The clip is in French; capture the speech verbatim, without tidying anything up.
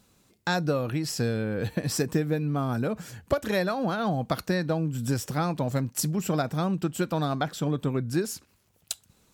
adoré ce, cet événement-là. Pas très long, hein? On partait donc du dix trente, on fait un petit bout sur la trente, tout de suite on embarque sur l'autoroute dix.